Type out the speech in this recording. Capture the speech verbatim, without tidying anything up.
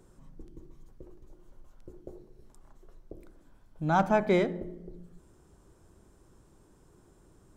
না থাকে